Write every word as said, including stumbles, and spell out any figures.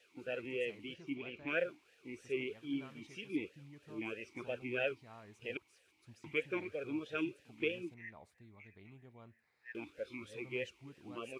Serve visibili chiar, sei invisibili, una discapacidad que no. Aspecto, recordemos, son veinte. Las personas que vamos